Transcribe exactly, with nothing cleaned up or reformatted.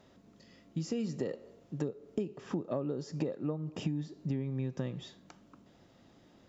He says that the egg food outlets get long queues during mealtimes